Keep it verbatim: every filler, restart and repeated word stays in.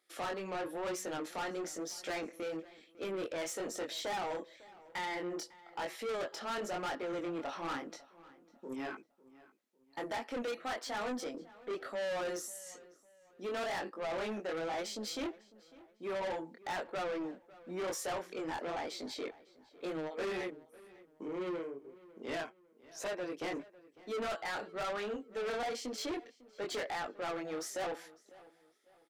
finding my voice, and I'm finding some strength in, in the essence of Shell, and I feel at times I might be leaving you behind. Yeah. And that can be quite challenging because you're not outgrowing the relationship, you're outgrowing yourself in that relationship. In mm. Mm. Yeah. Say that again. You're not outgrowing the relationship, but you're outgrowing yourself